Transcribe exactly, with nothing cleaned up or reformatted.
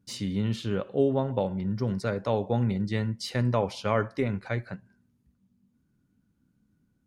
起因是欧汪堡民众在道光年间迁到十二店开垦。